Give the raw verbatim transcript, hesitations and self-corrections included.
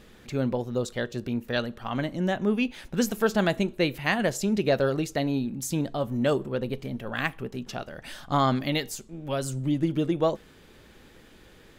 too, and both of those characters being fairly prominent in that movie. But this is the first time I think they've had a scene together, at least any scene of note, where they get to interact with each other. Um, and it was really, really well